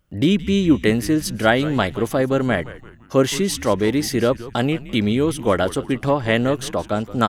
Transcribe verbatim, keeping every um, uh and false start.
D P utensils drying microfibre mat, Hershey's strawberry syrup आनी टिमिओस गोडाचो पिठो हे नग स्टॉकांत नात.